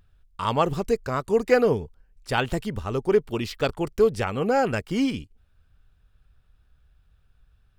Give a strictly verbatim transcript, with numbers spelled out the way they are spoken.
আমার ভাতে কাঁকর কেন? চালটা কি ভালো করে পরিষ্কার করতেও জানো না নাকি?